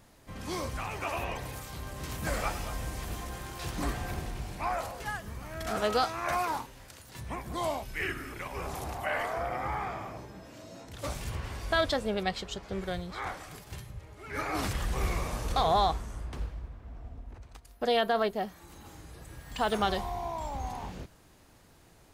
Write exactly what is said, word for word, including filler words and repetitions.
Oh my god. Cały czas nie wiem, jak się przed tym bronić. O! Freya, dawaj te czary mary.